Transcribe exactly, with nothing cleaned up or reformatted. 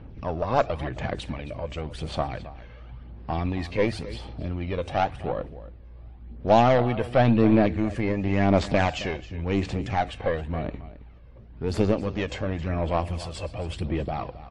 a lot of your tax money, all jokes aside, on these cases, and we get attacked for it. Why are we defending that goofy Indiana statute and wasting taxpayers' money? This isn't what the Attorney General's office is supposed to be about.